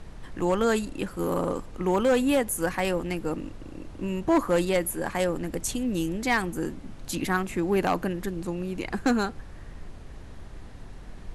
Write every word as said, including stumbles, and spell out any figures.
罗勒和罗勒叶子，还有那个嗯薄荷叶子，还有那个青柠，这样子挤上去味道更正宗一点。呵呵